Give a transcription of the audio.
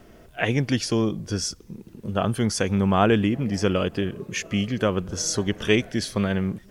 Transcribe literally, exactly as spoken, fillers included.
eigentlich so das unter Anführungszeichen normale Leben dieser Leute spiegelt, aber das so geprägt ist von einem